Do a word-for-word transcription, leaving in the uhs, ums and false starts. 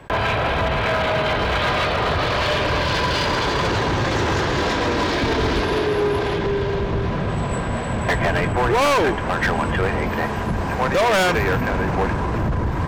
Whoa! Departure one two eight, exact. Go around.